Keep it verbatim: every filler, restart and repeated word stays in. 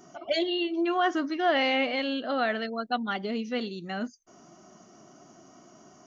El Ñuazú Pico es el hogar de guacamayos y felinos.